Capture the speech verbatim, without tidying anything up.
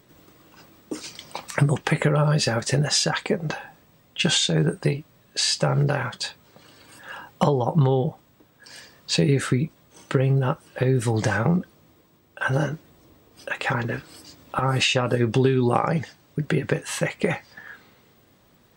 And we'll pick her eyes out in a second, just so that they stand out a lot more. So if we bring that oval down, and then a kind of eyeshadow blue line would be a bit thicker.